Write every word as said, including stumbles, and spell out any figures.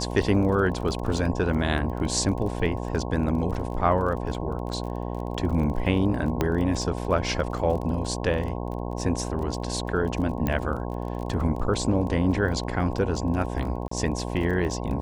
its fitting words was presented a man whose simple faith has been the motive power of his works, to whom pain and weariness of flesh have called no stay, since there was discouragement never, to whom personal danger has counted as nothing, since fear is